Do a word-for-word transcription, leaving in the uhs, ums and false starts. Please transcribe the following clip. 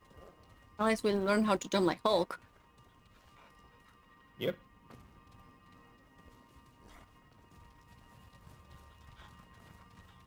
Unless we learn how to jump like Hulk. Yep.